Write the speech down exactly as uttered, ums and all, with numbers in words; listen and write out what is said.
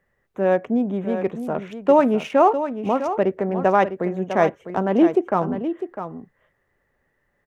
Т книги Виггерса. Что еще можешь порекомендовать поизучать аналитикам?